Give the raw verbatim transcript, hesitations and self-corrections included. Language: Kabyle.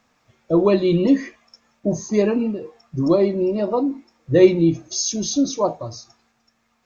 Awal-inek uffiren d wayen-nniḍen d ayen yeffessusen s waṭas.